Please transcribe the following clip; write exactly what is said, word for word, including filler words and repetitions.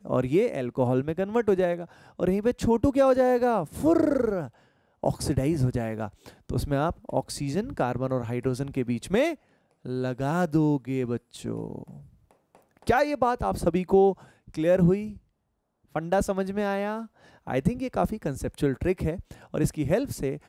और ये अल्कोहल में कन्वर्ट हो जाएगा और यहीं पे छोटू क्या हो जाएगा, फुर्र ऑक्सीडाइज हो जाएगा। तो उसमें आप ऑक्सीजन कार्बन और हाइड्रोजन के बीच में लगा दोगे बच्चों। क्या ये बात आप सभी को क्लियर हुई, फंडा समझ में आया? आई थिंक ये काफ़ी कंसेप्चुअल ट्रिक है और इसकी हेल्प से